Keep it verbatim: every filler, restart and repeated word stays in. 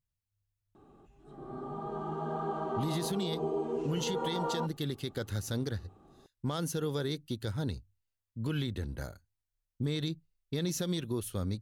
लीजिए सुनिए मुंशी प्रेमचंद के लिखे कथा संग्रह मानसरोवर एक की कहानी गुल्ली डंडा, मेरी यानी समीर गोस्वामी